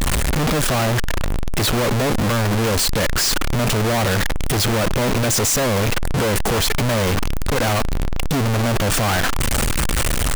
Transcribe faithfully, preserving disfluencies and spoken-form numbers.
Number five is what won't burn real sticks. Mental water is what won't necessarily, though of course it may, put out even the mental fire.